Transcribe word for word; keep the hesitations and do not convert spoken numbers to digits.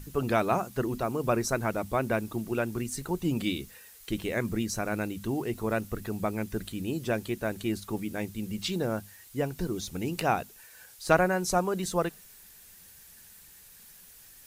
penggalak terutama barisan hadapan dan kumpulan berisiko tinggi. K K M beri saranan itu ekoran perkembangan terkini jangkitan kes COVID sembilan belas di China yang terus meningkat. Saranan sama disuarakan